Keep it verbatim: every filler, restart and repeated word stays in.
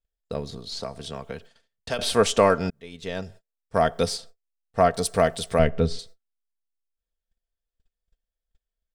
That was a savage knockout. Tips for starting DJing. Practice. Practice, practice, practice.